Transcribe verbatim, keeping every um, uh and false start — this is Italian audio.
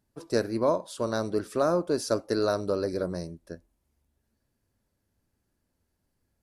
La morte arrivò suonando il flauto e saltellando allegramente.